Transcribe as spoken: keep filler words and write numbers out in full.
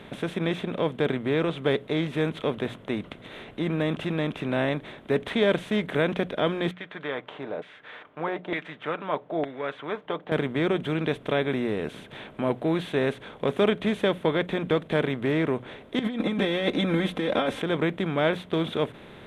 assassination of the Ribeiros by agents of the state. In nineteen ninety-nine, the T R C granted amnesty to their killers. Moeketsi John Makou was with Doctor Ribeiro during the struggle years. Makou says authorities have forgotten Doctor Ribeiro, even in the year in which they are celebrating milestones of